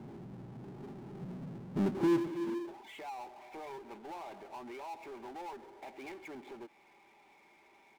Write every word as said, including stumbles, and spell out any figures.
And the priest shall throw the blood on the altar of the Lord at the entrance of the